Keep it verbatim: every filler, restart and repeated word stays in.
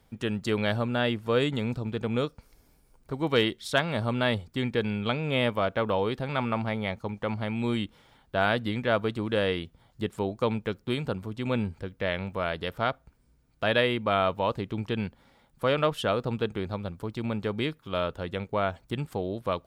Trình chiều ngày hôm nay với những thông tin trong nước. Thưa quý vị, sáng ngày hôm nay, chương trình Lắng nghe và trao đổi tháng năm năm hai không hai không đã diễn ra với chủ đề Dịch vụ công trực tuyến Thành phố Hồ Chí Minh, thực trạng và giải pháp. Tại đây, bà Võ Thị Trung Trinh, Phó Giám đốc Sở Thông tin Truyền thông Thành phố Hồ Chí Minh cho biết là thời gian qua, chính phủ và